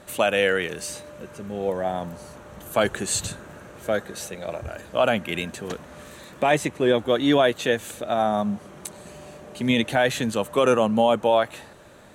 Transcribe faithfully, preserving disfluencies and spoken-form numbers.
flat areas. It's a more um, focused, focused thing. I don't know. I don't get into it. Basically, I've got U H F um, communications. I've got it on my bike.